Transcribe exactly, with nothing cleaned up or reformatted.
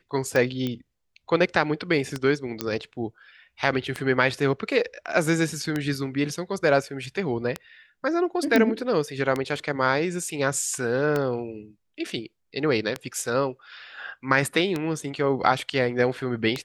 consegue conectar muito bem esses dois mundos, né? Tipo, realmente um filme mais de terror, porque às vezes esses filmes de zumbi, eles são considerados filmes de terror, né? Mas eu não considero Uhum. muito não, assim, geralmente acho que é mais, assim, ação, enfim, anyway, né? Ficção. Mas tem um, assim, que eu acho que ainda é um filme bem